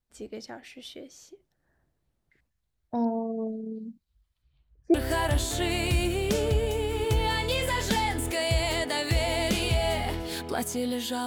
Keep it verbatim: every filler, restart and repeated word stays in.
几个小时学习。嗯。